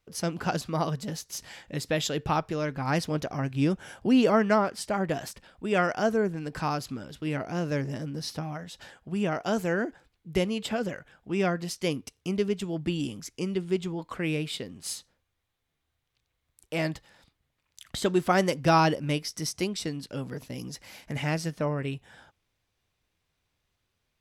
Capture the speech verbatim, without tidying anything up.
Some cosmologists, especially popular guys, want to argue, we are not stardust. We are other than the cosmos. We are other than the stars. We are other than each other. We are distinct, individual beings, individual creations. And so we find that God makes distinctions over things and has authority